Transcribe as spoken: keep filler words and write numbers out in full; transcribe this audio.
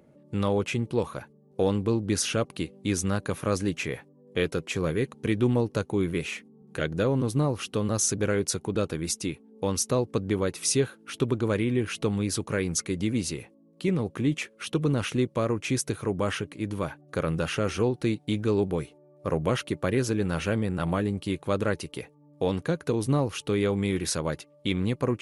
Но очень плохо. Он был без шапки и знаков различия. Этот человек придумал такую вещь. Когда он узнал, что нас собираются куда-то везти, он стал подбивать всех, чтобы говорили, что мы из украинской дивизии. Кинул клич, чтобы нашли пару чистых рубашек и два карандаша, желтый и голубой. Рубашки порезали ножами на маленькие квадратики. Он как-то узнал, что я умею рисовать, и мне поручил